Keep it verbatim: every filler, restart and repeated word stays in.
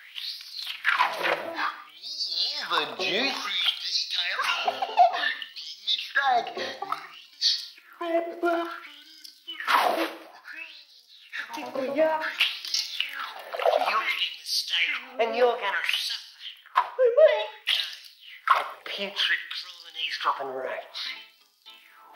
The juicy detail. Big mistake. And you're gonna suffer. That putrid crawling eavesdropping roach.